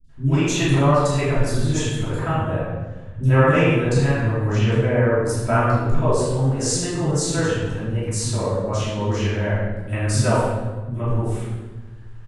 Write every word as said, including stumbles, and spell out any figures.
We should not take up this position for the combat. There remained in the tent room where Javert was bound to the post only a single insurgent in a naked sword watching over Javert and himself, Mabouf.